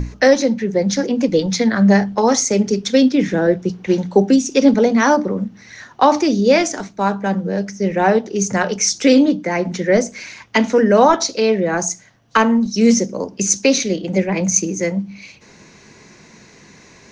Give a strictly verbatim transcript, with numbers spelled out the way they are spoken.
urgent provincial intervention on the R seventy twenty road between Koppies, Edenville and Heilbron. After years of pipeline work, the road is now extremely dangerous and for large areas unusable, especially in the rain season.